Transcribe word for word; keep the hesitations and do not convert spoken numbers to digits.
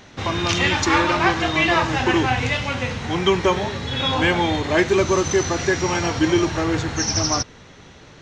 పనులన్నీ చేయడంలో మేమందరం ఎప్పుడు ముందుంటాము. మేము రైతుల కొరకే ప్రత్యేకమైన బిల్లులు ప్రవేశపెట్టిన